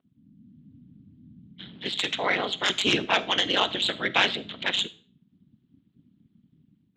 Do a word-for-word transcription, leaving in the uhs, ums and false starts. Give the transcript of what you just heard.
This tutorial is brought to you by one of the authors of Revising Professional.